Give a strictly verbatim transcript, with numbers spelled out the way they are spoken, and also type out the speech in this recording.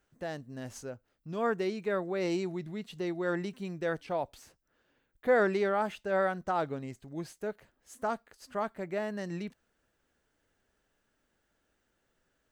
tenderness, nor the eager way with which they were licking their chops. Curly rushed her antagonist, who stuck, stuck, struck again and leaped